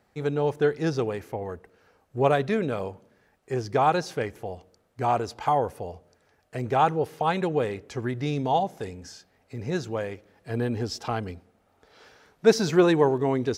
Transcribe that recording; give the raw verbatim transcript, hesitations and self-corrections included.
even know if there is a way forward. What I do know is God is faithful, God is powerful, and God will find a way to redeem all things in His way and in His timing. This is really where we're going to